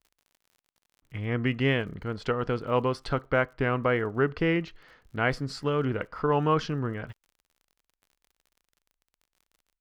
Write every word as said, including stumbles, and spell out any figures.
And begin. Go ahead and start with those elbows tucked back down by your rib cage. Nice and slow, do that curl motion, bring that